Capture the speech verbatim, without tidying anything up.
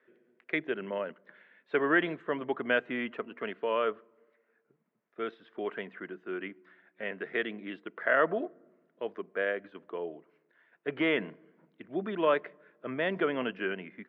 Keep that in mind. So we're reading from the book of Matthew, chapter twenty-five, verses fourteen through to thirty, and the heading is the parable of the bags of gold. Again, it will be like a man going on a journey who